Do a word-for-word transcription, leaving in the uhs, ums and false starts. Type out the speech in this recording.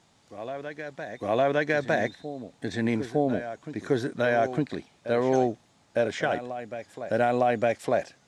Rolo, they go back. Rolo, they go it's back. Informal. It's an because informal they because they are crinkly. They're all out of shape. They don't lay back flat. They don't lay back flat.